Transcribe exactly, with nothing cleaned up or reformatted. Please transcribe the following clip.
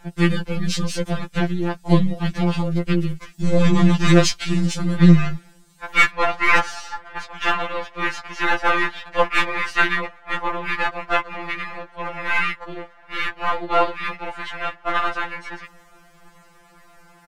Apenas permiso se caracteriza como el trabajo independiente. Muy buenos días, ¿quiénes son aquí? Buenos días. Escuchándonos, pues quisiera saber por qué un ministerio mejor obliga a contar como mínimo con un médico, un abogado y un profesional para las agencias.